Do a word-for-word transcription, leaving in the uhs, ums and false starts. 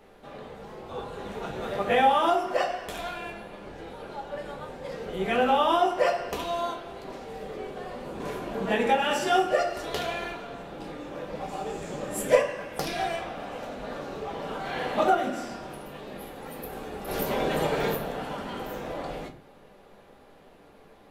いいからの左から足をステップまたの位置